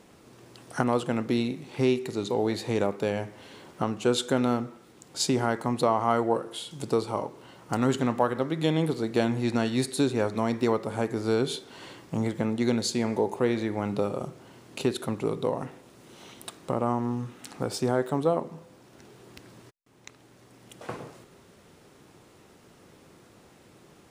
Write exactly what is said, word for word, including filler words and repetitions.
I know it's going to be hate because there's always hate out there. I'm just going to see how it comes out, how it works, if it does help. I know he's going to bark at the beginning because, again, he's not used to this. He has no idea what the heck is this. And he's gonna, you're going to see him go crazy when the kids come to the door. But um, let's see how it comes out.